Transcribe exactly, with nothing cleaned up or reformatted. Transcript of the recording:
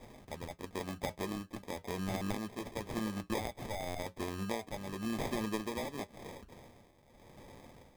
ma della perpetuità politica che una manifestazione di piazza che invoca maledizione del governo.